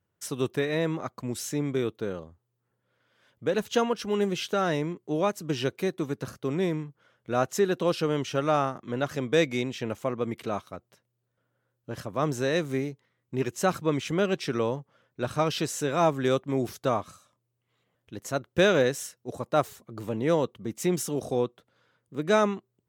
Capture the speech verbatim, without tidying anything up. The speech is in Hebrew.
סודותיהם הכמוסים ביותר. ב-אלף תשע מאות שמונים ושתיים הוא רץ בז'קט ובתחתונים להציל את ראש הממשלה מנחם בגין שנפל במקלחת. רחבעם זאבי נרצח במשמרת שלו לאחר שסירב להיות מאובטח. לצד פרס הוא חטף עגבניות, ביצים סרוכות וגם